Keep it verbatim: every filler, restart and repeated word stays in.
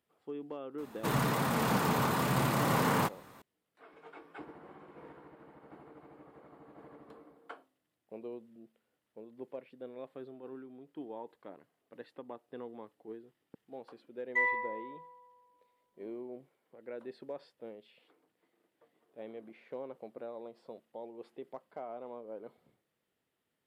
Foi o barulho dela. Quando eu, quando eu dou partida nela, ela faz um barulho muito alto, cara. Parece que tá batendo alguma coisa. Bom, se vocês puderem me ajudar aí, eu agradeço bastante. Tá aí minha bichona, comprei ela lá em São Paulo. Gostei pra caramba, velho.